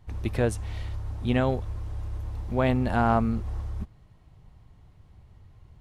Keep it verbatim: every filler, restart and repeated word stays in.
because, you know, when um,